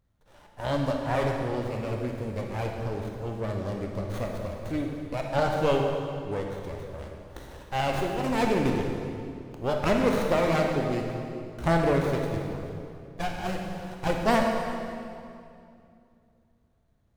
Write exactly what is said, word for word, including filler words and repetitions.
on the articles and everything that I post over on lenders dot trust dot two. That also works just fine. Uh, so what am I going to do? Well, I'm going to start out the week Commodore sixty-four. I, I, I thought